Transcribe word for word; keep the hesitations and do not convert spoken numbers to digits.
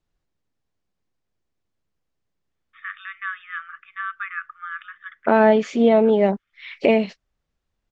Ay, sí, amiga.